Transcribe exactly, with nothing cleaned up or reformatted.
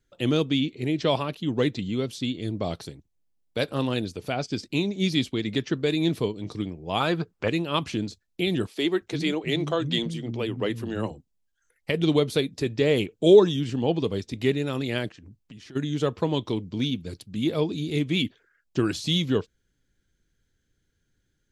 M L B, N H L hockey, right to U F C and boxing. BetOnline is the fastest and easiest way to get your betting info, including live betting options and your favorite casino and card games you can play right from your home. Head to the website today or use your mobile device to get in on the action. Be sure to use our promo code BLEAV, that's B L E A V, to receive your